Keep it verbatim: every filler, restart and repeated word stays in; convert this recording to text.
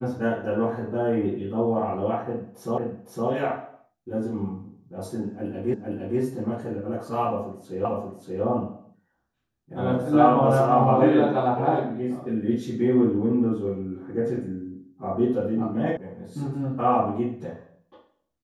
ده ده الواحد بقى ي- يدور على واحد صايع صايع. لازم، اصل الاجهزه الاجهزه ما خلي بالك صعبه في الصيانه في الصيانه انا يعني لا ما صعبه انا ما صعبه هقول غير لك ال- على غير حاجه. اجهزه الاتش بي والويندوز والحاجات العبيطه دي. الماك م- م. صعب جدا.